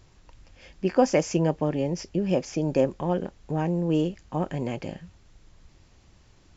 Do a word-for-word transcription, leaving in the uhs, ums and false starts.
Because as Singaporeans, you have seen them all one way or another.